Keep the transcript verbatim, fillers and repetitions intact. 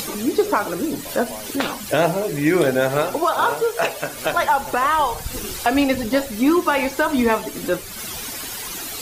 You just talking to me. That's, you know. Uh-huh, you and uh-huh. Well, I'm just, like, about, I mean, is it just you by yourself? You have the, the